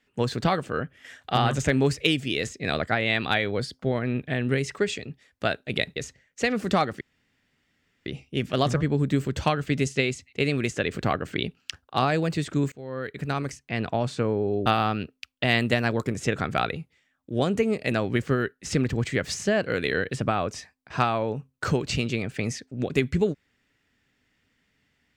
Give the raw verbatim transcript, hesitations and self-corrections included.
most photographer. Uh, mm-hmm. Just like most atheists, you know, like I am. I was born and raised Christian. But again, yes, same with photography. If lots mm-hmm. of people who do photography these days, they didn't really study photography. I went to school for economics and also, um, and then I work in the Silicon Valley. One thing, you know, refer similar to what you have said earlier is about how code changing and things. They, people